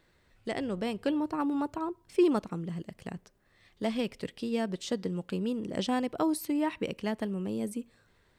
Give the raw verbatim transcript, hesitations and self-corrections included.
لأنه بين كل مطعم ومطعم في مطعم لهالأكلات. لهيك تركيا بتشد المقيمين الأجانب أو السياح بأكلاتها المميزة